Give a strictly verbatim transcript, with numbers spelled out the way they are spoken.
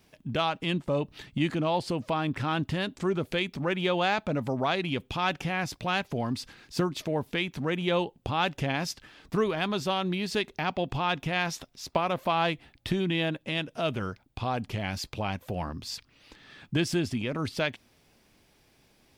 dot info. You can also find content through the Faith Radio app and a variety of podcast platforms. Search for Faith Radio Podcast through Amazon Music, Apple Podcast, Spotify, TuneIn, and other podcast platforms. This is the Intersection